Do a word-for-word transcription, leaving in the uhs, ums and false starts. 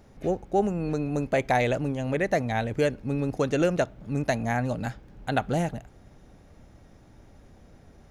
กูกูมึงมึงมึงไปไกลแล้วมึงยังไม่ได้แต่งงานเลยเพื่อนมึงมึงควรจะเริ่มจากมึงแต่งงานก่อนนะอันดับแรกเนี่ย